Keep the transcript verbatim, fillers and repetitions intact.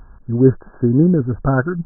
You wish to see me, Missus Packard?